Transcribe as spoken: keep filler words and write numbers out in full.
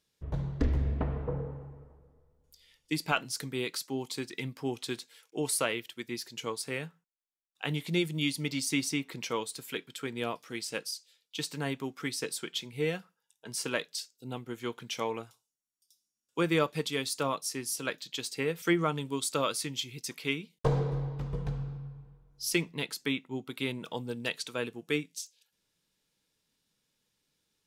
These patterns can be exported, imported or saved with these controls here. And you can even use MIDI C C controls to flick between the art presets. Just enable preset switching here and select the number of your controller. Where the arpeggio starts is selected just here. Free running will start as soon as you hit a key. Sync next beat will begin on the next available beat.